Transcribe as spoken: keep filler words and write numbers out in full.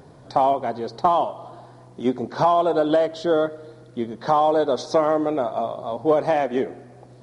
talk, I just talk. You can call it a lecture, you can call it a sermon, or, or what have you.